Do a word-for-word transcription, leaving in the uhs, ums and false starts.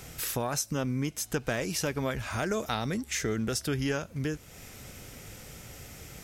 Forstner mit dabei. Ich sage mal, hallo Armin, schön, dass du hier mit